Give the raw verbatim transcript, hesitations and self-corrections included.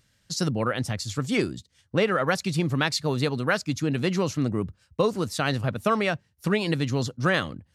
to the border, and Texas refused. Later, a rescue team from Mexico was able to rescue two individuals from the group, both with signs of hypothermia. Three individuals drowned.